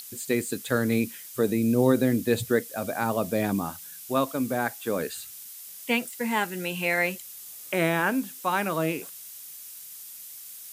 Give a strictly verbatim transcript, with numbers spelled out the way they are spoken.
States Attorney for the Northern District of Alabama. Welcome back, Joyce. Thanks for having me, Harry. And finally,